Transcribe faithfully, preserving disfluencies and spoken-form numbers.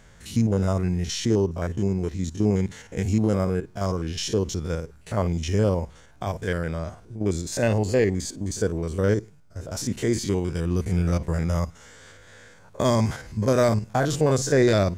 he went out in his shield by doing what he's doing, and he went out, out of his shield to the county jail out there in, uh, was it San Jose? We, we said it was, right? I, I see Casey over there looking it up right now. Um, but um, I just want to say, uh,